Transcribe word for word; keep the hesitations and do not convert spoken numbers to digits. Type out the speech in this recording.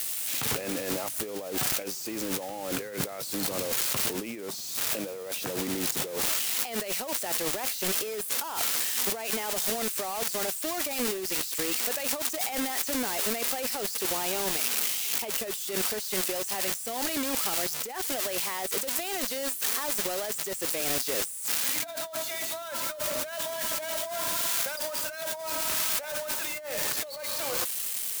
And, and I feel like as the season goes on, there are guys who's going to lead us in the direction that we need to go. And they hope that direction is up. Right now, the Horned Frogs are on a four-game losing streak, but they hope to end that tonight when they play host to Wyoming. Head coach Jim Christian feels having so many newcomers definitely has its advantages as well as disadvantages. You guys want to change lines? You go from that line to that one, that one to that one, that one to the end. Let's go right to it.